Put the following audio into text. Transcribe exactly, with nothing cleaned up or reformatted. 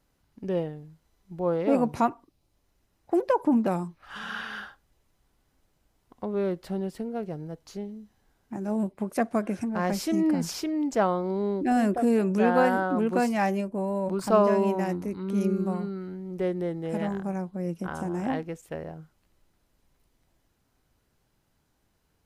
네. 이거 뭐예요? 밤, 콩닥콩닥. 어, 왜 전혀 생각이 안 났지? 아, 너무 복잡하게 아, 심, 생각하시니까. 심정, 응, 그 물건, 콩닥콩닥, 무, 물건이 아니고 감정이나 무서움, 느낌 뭐 음, 네네네. 그런 아, 거라고 아, 얘기했잖아요. 알겠어요.